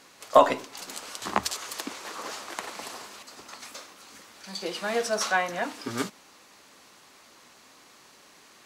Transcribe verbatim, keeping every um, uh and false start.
Okay. Okay, ich mache jetzt was rein, ja? Mhm.